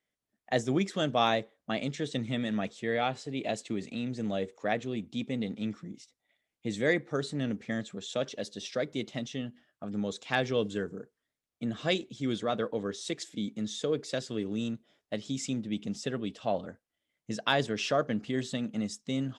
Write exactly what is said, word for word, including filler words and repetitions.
As the weeks went by, my interest in him and my curiosity as to his aims in life gradually deepened and increased. His very person and appearance were such as to strike the attention of the most casual observer. In height, he was rather over six feet and so excessively lean that he seemed to be considerably taller. His eyes were sharp and piercing, and his thin,